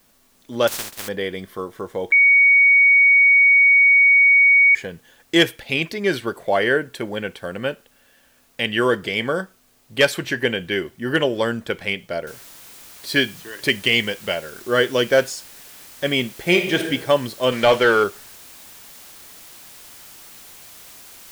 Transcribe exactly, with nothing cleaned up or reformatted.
less intimidating for, for folks. If painting is required to win a tournament, and you're a gamer, guess what you're going to do? You're going to learn to paint better. To right. to game it better, right? Like, that's... I mean, paint just becomes another...